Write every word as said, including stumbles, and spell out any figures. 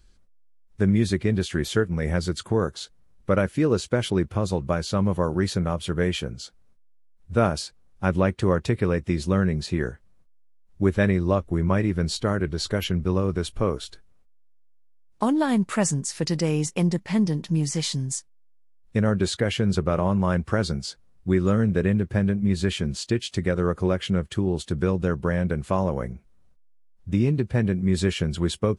The music industry certainly has its quirks, but I feel especially puzzled by some of our recent observations. Thus, I'd like to articulate these learnings here. With any luck, we might even start a discussion below this post. Online presence for today's independent musicians. In our discussions about online presence, we learned that independent musicians stitch together a collection of tools to build their brand and following. The independent musicians we spoke